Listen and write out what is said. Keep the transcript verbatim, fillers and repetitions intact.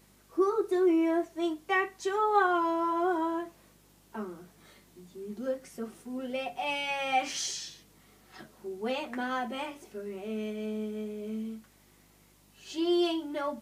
Who do you think that you are? Uh, you look so foolish with my best friend. She ain't no